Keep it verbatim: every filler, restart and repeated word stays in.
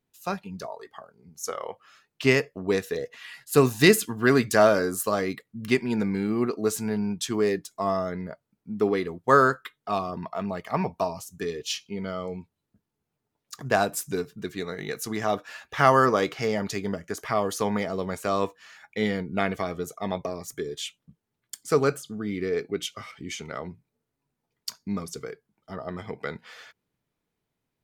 fucking Dolly Parton. So get with it. So this really does like get me in the mood listening to it on the way to work. Um, I'm like, I'm a boss bitch, you know. That's the the feeling I get. So we have Power, like, hey, I'm taking back this power, soulmate, I love myself. And nine to five is I'm a boss bitch. So let's read it, which oh, you should know most of it. I, I'm hoping.